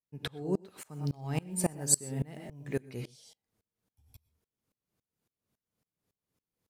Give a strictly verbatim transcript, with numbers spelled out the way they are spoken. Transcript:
den Tod von neun seiner Söhne unglücklich.